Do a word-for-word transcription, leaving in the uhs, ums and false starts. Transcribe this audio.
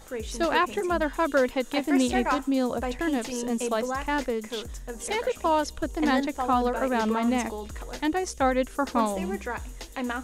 So after Mother Hubbard had given me a good meal of turnips and sliced cabbage, Santa Claus put the magic collar around my neck, and I started for home.